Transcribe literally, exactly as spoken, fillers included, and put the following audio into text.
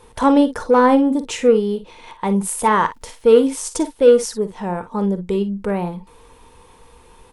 Tommy climbed the tree and sat face to face with her on the big branch.